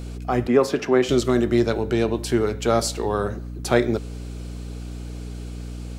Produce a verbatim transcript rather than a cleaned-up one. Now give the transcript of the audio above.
Ideal situation is going to be that we'll be able to adjust or tighten the